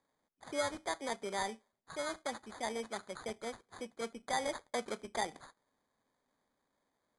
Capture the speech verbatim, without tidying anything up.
Su hábitat natural son los pastizales bajos secos, subtropicales o tropicales.